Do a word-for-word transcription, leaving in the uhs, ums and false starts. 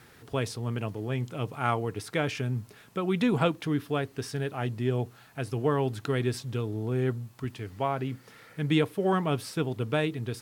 place a limit on the length of our discussion, but we do hope to reflect the Senate ideal as the world's greatest deliberative body and be a forum of civil debate and discussion